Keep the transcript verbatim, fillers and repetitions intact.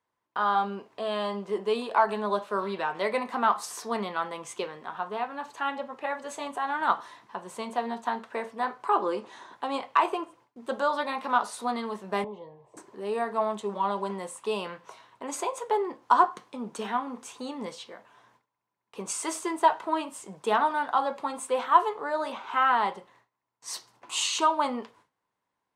Um, and they are going to look for a rebound. They're going to come out swinging on Thanksgiving. Now, have they have enough time to prepare for the Saints? I don't know. Have the Saints have enough time to prepare for them? Probably. I mean, I think the Bills are going to come out swinging with vengeance. They are going to want to win this game. And the Saints have been an up and down team this year. Consistent at points, down on other points. They haven't really had showing